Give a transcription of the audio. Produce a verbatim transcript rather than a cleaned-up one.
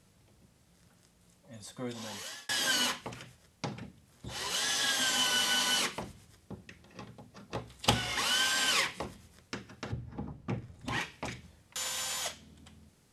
and screw them in.